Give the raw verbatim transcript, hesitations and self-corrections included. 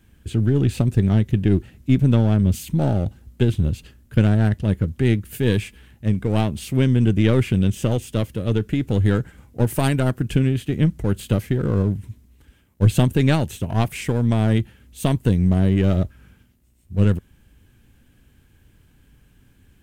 Is there really something I could do, even though I'm a small business? Could I act like a big fish and go out and swim into the ocean and sell stuff to other people here, or find opportunities to import stuff here, or or something else, to offshore my something, my uh, whatever.